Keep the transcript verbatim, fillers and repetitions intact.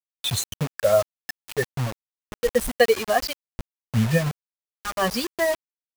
Je suis allée y vařit. A vaříte?